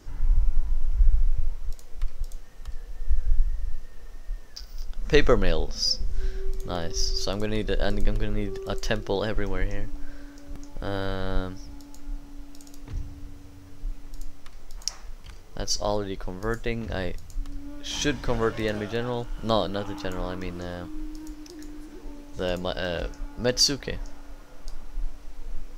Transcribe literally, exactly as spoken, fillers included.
Paper mills. Nice. So I'm gonna need a, I'm gonna need a temple everywhere here. Um, that's already converting. I should convert the enemy general. No, not the general. I mean uh, the uh, Metsuke.